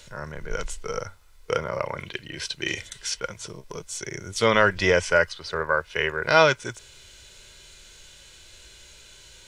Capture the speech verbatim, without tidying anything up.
Or maybe that's the... I know that one did used to be expensive. Let's see. The Zonar D S X was sort of our favorite. Oh, it's... it's